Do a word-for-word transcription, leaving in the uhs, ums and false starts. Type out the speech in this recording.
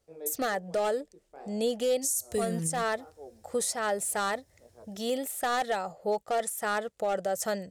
smart दल Nguyen पन्सार खुसाल सार गिल सार र होकर सार पर्दछन्